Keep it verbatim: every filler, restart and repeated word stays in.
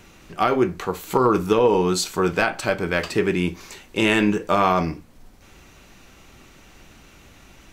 I would prefer those for that type of activity. And um,